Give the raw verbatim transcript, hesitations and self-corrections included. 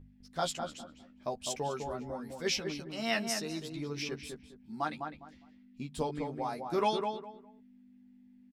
customers, helps stores run more efficiently, and saves dealerships money. He told me why good old